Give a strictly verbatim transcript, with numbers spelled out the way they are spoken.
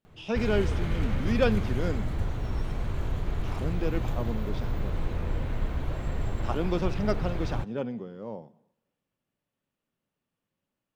해결할 수 있는 유일한 길은 다른 데를 바라보는 것이 아니라는 거예요. 다른 것을 생각하는 것이 아니라는 거예요.